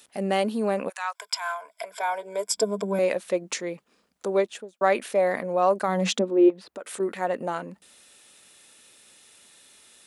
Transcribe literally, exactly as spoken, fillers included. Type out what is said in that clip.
And then he went without the town, and found in midst of the way a fig tree, the which was right fair and well garnished of leaves, but fruit had it none.